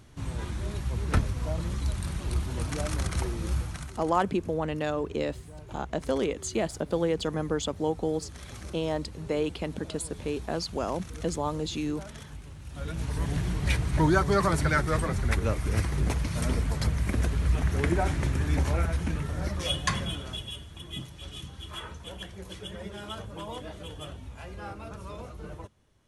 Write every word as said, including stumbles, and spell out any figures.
A lot of people want to know if uh, affiliates, yes, affiliates are members of locals, and they can participate as well, as long as you...